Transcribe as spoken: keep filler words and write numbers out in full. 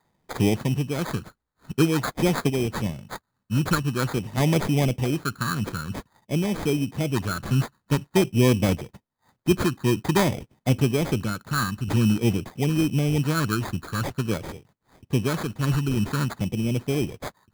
Welcome Progressive. It works just the way it sounds. You tell Progressive how much you want to pay for car insurance, and they'll show you coverage options that fit your budget. Get your quote today at Progressive dot com to join the over twenty-eight million drivers who trust Progressive. Progressive Casualty Insurance Company and Affiliates.